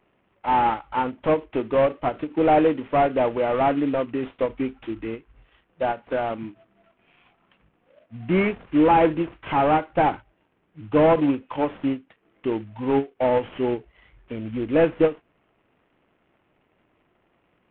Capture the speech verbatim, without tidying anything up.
uh, and talk to God, particularly the fact that we are rounding up this topic today, that um, this life, this character, God will cause it to grow also in you. Let's just